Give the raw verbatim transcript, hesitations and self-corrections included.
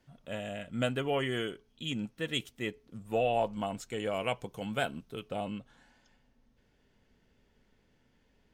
Eh, men det var ju inte riktigt vad man ska göra på konvent, utan